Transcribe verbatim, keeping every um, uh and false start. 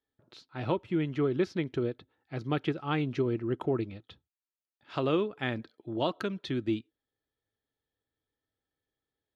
I hope you enjoy listening to it as much as I enjoyed recording it. Hello and welcome to the